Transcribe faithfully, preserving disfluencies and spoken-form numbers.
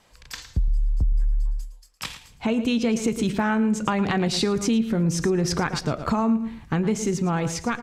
Hey D J City fans, I'm Emma Shorty from school of scratch dot com, and this is my Scratch